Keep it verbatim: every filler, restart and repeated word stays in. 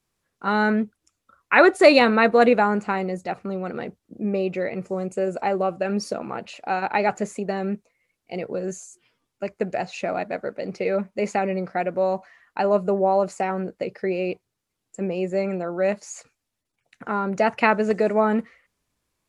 Um, I would say, yeah, My Bloody Valentine is definitely one of my major influences. I love them so much. Uh, I got to see them, and it was like the best show I've ever been to. They sounded incredible. I love the wall of sound that they create. It's amazing, and their riffs. Um, Death Cab is a good one.